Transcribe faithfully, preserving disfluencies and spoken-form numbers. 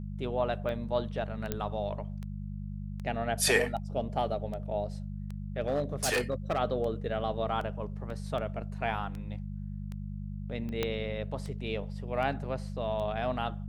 ti vuole coinvolgere nel lavoro, che non è sì. per nulla scontata come cosa. E comunque fare sì. il dottorato vuol dire lavorare col professore per tre anni, quindi positivo. Sicuramente questo è una